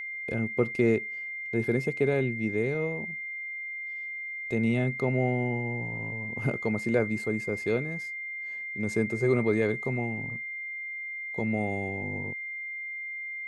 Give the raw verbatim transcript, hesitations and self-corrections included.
eh, porque la diferencia es que era el video, tenía como, como así las visualizaciones, y no sé, entonces uno podía ver como, como